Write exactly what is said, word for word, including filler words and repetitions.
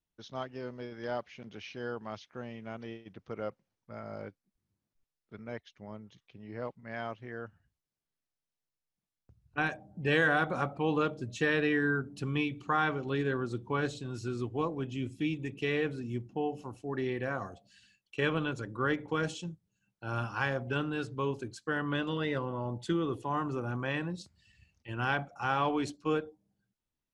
It's not giving me the option to share my screen. I need to put up uh, the next one. Can you help me out here? I, Dare, I, I pulled up the chat here. To me privately, there was a question that says, what would you feed the calves that you pull for forty-eight hours? Kevin, that's a great question. Uh, I have done this both experimentally on, on two of the farms that I managed. And I, I always put